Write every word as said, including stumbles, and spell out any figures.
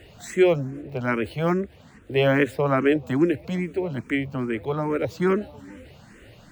de la región debe haber solamente un espíritu, el espíritu de colaboración